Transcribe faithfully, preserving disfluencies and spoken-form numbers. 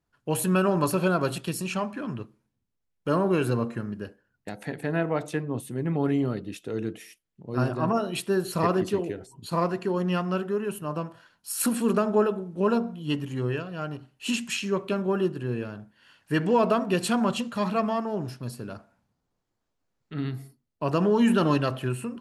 Osimhen olmasa Fenerbahçe kesin şampiyondu. Ben o gözle bakıyorum bir de. Ya Fe- Fenerbahçe'nin Osimhen'i Mourinho'ydu işte öyle düşün. O Yani yüzden ama işte tepki sahadaki çekiyor aslında. sahadaki oynayanları görüyorsun. Adam sıfırdan gole, gole yediriyor ya. Yani hiçbir şey yokken gol yediriyor yani. Ve bu adam geçen maçın kahramanı olmuş mesela. Hmm. Adamı o yüzden oynatıyorsun.